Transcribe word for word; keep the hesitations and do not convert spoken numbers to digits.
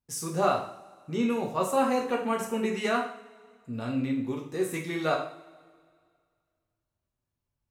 ಸುಧಾ, ನೀನು ಹೊಸ hair cut ಮಾಡಿಸ್ಕೊಂಡಿದೀಯಾ? ನಂಗ್ ನಿನ್ ಗುರ್ತೇ ಸಿಗ್ಲಿಲ್ಲ.